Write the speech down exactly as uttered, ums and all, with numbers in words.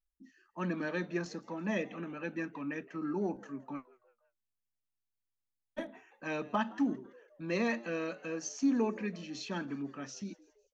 On aimerait bien se connaître, on aimerait bien connaître l'autre, euh, pas tout. Mais euh, euh, si l'autre dit je suis en démocratie,